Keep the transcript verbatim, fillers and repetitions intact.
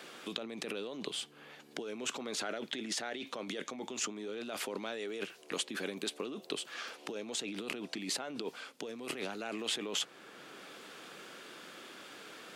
totalmente redondos. Podemos comenzar a utilizar y cambiar como consumidores la forma de ver los diferentes productos. Podemos seguirlos reutilizando, podemos regalárselos